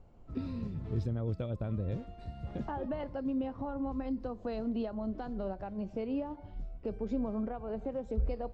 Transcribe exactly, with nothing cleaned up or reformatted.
Y se me ha gustado bastante, ¿eh? Alberto, mi mejor momento fue un día montando la carnicería, que pusimos un rabo de cerdo y se quedó